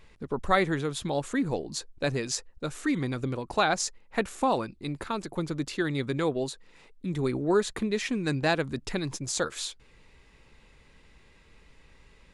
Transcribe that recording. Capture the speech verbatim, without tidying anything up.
The proprietors of small freeholds, that is, the freemen of the middle class, had fallen, in consequence of the tyranny of the nobles, into a worse condition than that of the tenants and serfs.